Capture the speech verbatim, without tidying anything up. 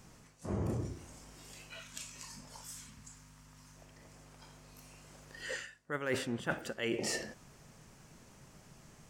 Revelation chapter eight.